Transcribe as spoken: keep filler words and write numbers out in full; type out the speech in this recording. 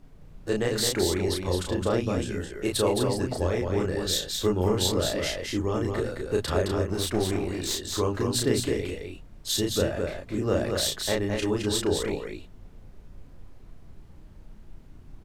The next story is posted by user It's Always the Quiet One S for more slash erotica. The title of the story is Drunken Steak. Sit back, relax, and enjoy the story.